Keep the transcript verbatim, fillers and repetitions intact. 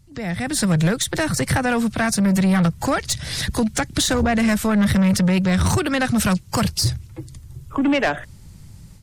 Berg hebben ze wat leuks bedacht. Ik ga daarover praten met Rianne Kort, contactpersoon bij de hervormde gemeente Beekbergen. Goedemiddag, mevrouw Kort. Goedemiddag.